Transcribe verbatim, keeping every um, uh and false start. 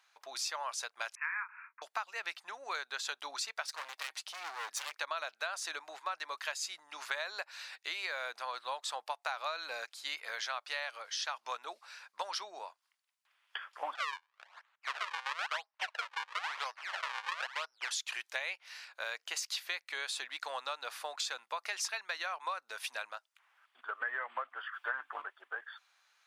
Opposition en cette matière. Pour parler avec nous de ce dossier, parce qu'on est impliqué directement là-dedans, c'est le mouvement Démocratie Nouvelle et euh, donc son porte-parole euh, qui est Jean-Pierre Charbonneau. Bonjour. Bonjour. Donc, pourquoi aujourd'hui le mode de scrutin? Euh, qu'est-ce qui fait que celui qu'on a ne fonctionne pas? Quel serait le meilleur mode, finalement? Le meilleur mode de scrutin pour le Québec,